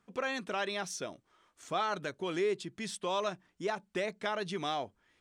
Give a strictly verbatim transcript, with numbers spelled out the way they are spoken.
para entrar em ação. Farda, colete, pistola e até cara de mal.